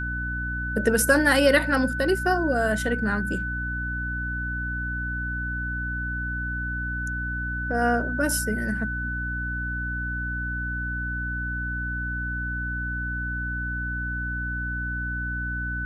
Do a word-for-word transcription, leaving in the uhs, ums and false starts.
كنت بستنى اي رحلة مختلفة واشارك معاهم فيها. فبس يعني حتى.